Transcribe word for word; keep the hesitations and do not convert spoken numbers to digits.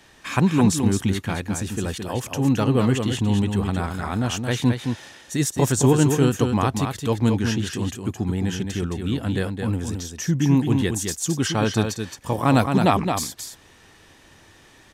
Handlungsmöglichkeiten sich vielleicht auftun. Darüber möchte ich nun mit Johanna Rahner sprechen. Sie ist Professorin für Dogmatik, Dogmengeschichte und ökumenische Theologie an der Universität Tübingen und jetzt zugeschaltet. Frau Rahner, guten Abend.